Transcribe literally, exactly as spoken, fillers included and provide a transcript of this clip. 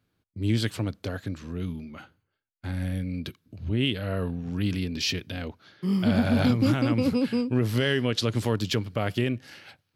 Music from a Darkened Room. And we are really in the shit now. um, and I'm, we're very much looking forward to jumping back in.